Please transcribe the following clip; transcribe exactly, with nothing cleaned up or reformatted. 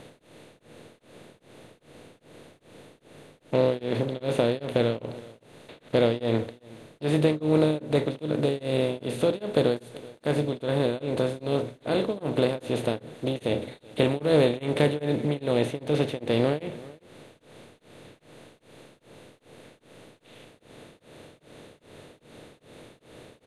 Oh, yo no lo sabía, pero, pero bien. Yo sí tengo una de cultura, de historia, pero es casi cultura general, entonces no, algo compleja sí está. Dice, el muro de Berlín cayó en mil novecientos ochenta y nueve.